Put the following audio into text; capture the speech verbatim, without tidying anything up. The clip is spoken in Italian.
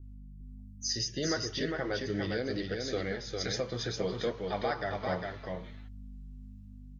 Si stima che circa mezzo milione di persone sia stato sepolto a Vagan'kov.